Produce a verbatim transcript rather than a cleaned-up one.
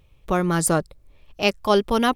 মাজত এক কল্পনা